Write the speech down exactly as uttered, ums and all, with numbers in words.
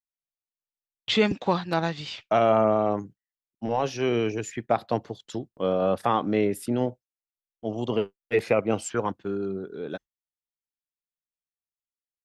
Tu aimes quoi dans la vie? Heu, moi, je je suis partant pour tout, heu, enfin, mais sinon, on voudrait faire bien sûr un peu, heu, la